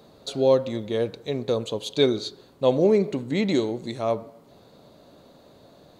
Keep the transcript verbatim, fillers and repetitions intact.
That's what you get in terms of stills. Now moving to video, we have